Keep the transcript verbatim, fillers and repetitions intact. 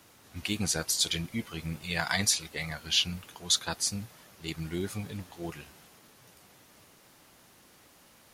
Im Gegensatz zu den übrigen eher einzelgängerischen Großkatzen leben Löwen im Rudel.